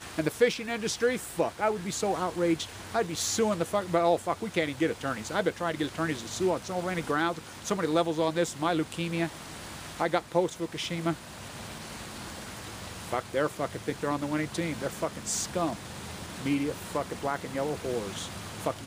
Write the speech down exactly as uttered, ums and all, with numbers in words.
And the fishing industry, fuck, I would be so outraged. I'd be suing the fuck, but oh fuck, we can't even get attorneys. I've been trying to get attorneys to sue on so many grounds, so many levels on this. My leukemia, I got post-Fukushima. Fuck, they're fucking think they're on the winning team. They're fucking scum. Media, fucking black and yellow whores. Fucking